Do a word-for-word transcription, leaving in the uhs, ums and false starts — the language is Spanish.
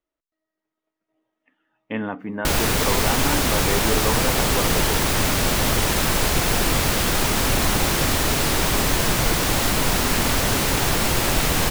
En la final del programa, Valerio logra la cuarta posición.